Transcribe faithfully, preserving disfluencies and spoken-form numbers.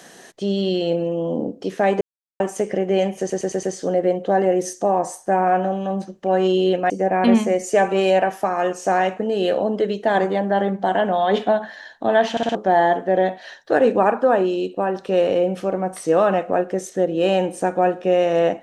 ti, mh, ti fai delle false credenze se, se- se- se su un'eventuale risposta, non, non puoi mai considerare se Mm. sia vera, falsa, e quindi onde evitare di andare in paranoia, ho lasciato perdere. Tu a riguardo hai qualche informazione, qualche esperienza, qualche